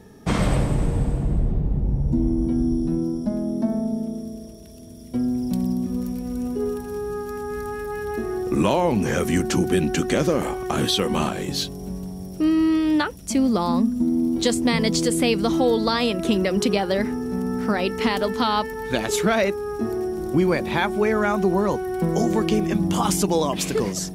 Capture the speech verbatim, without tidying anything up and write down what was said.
Long have you two been together, I surmise? Mm, not too long. Just managed to save the whole Lion Kingdom together. Right, Paddlepop? That's right. We went halfway around the world, overcame impossible obstacles.